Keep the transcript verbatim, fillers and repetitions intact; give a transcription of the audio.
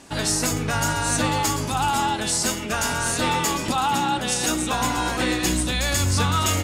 Somebody, somebody, somebody, somebody, somebody, somebody, somebody,